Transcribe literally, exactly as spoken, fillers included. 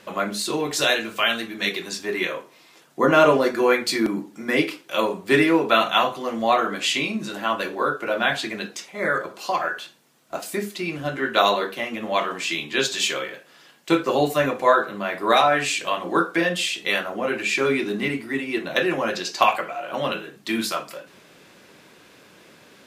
I'm so excited to finally be making this video. We're not only going to make a video about alkaline water machines and how they work, but I'm actually going to tear apart a fifteen hundred dollar Kangen water machine just to show you. Took the whole thing apart in my garage on a workbench, and I wanted to show you the nitty-gritty, and I didn't want to just talk about it. I wanted to do something.